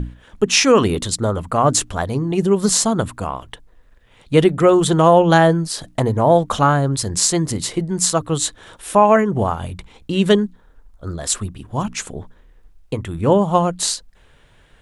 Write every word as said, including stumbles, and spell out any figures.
But surely it is none of God's planning, neither of the Son of God. Yet it grows in all lands and in all climes, and sends its hidden suckers far and wide, even, unless we be watchful, into your hearts